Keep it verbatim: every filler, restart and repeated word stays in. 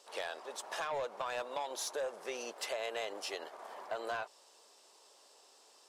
It's powered by a Monster V ten engine, and that